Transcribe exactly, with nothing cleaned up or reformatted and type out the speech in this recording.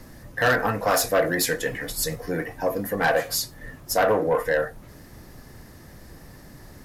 Current unclassified research interests include health informatics, cyber warfare,